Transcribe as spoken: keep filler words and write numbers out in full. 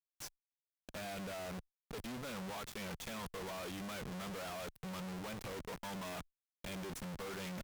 And um, if you've been watching our channel for a while, you might remember Alex when we went to Oklahoma and did some birding